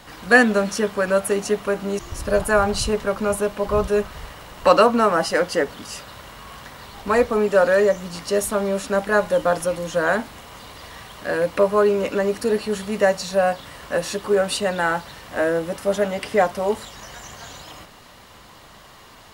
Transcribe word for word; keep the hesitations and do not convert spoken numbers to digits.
Będą ciepłe noce i ciepłe dni. Sprawdzałam dzisiaj prognozę pogody. Podobno ma się ocieplić. Moje pomidory, jak widzicie, są już naprawdę bardzo duże. Powoli na niektórych już widać, że szykują się na wytworzenie kwiatów.